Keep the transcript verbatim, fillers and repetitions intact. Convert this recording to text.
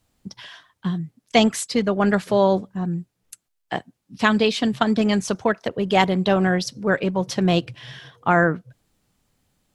Um, thanks to the wonderful um, uh, foundation funding and support that we get and donors, we're able to make our